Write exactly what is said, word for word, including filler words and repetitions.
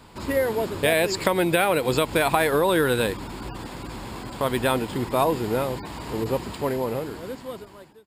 Here wasn't yeah, it's coming down. It was up that high earlier today. It's probably down to two thousand now. It was up to twenty-one hundred. Well, this wasn't like this.